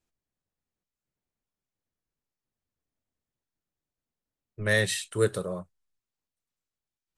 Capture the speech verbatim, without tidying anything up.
ماشي، تويتر اه.